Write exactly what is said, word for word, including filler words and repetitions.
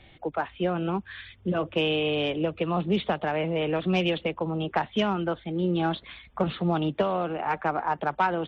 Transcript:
ocupación, ¿no? Lo que lo que hemos visto a través de los medios de comunicación, doce niños con su monitor atrapados